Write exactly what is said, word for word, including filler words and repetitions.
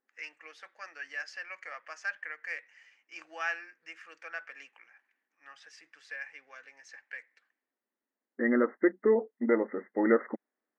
E incluso cuando ya sé lo que va a pasar, creo que igual disfruto la película. No sé si tú seas igual en ese aspecto. En el aspecto de los spoilers,